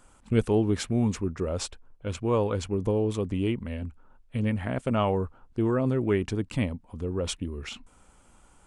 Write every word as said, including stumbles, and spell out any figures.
Smith Oldwick's wounds were dressed, as well as were those of the ape-man, and in half an hour they were on their way to the camp of their rescuers.